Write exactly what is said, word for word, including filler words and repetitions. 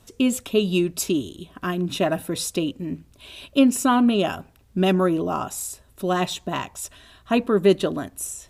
is K U T. I'm Jennifer Staten. Insomnia, memory loss, flashbacks, hypervigilance,